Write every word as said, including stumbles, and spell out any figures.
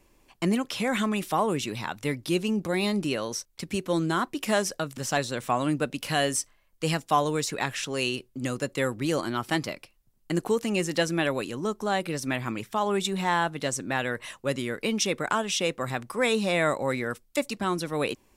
And they don't care how many followers you have. They're giving brand deals to people not because of the size of their following, but because they have followers who actually know that they're real and authentic. And the cool thing is it doesn't matter what you look like. It doesn't matter how many followers you have. It doesn't matter whether you're in shape or out of shape or have gray hair or you're fifty pounds overweight.